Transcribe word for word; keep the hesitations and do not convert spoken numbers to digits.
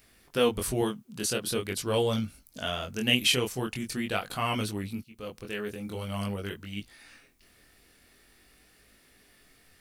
Though before this episode gets rolling, uh, the nate show four two three dot com is where you can keep up with everything going on, whether it be